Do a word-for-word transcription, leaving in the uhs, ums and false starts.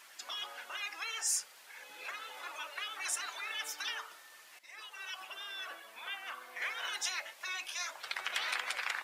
Talk like this. No one will notice and we don't stop. You will applaud my energy. Thank you.